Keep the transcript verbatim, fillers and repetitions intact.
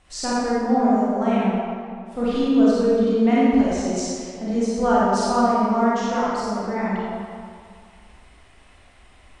suffered more than the Lamb, for he was wounded in many places, and his blood was falling in large drops on the ground.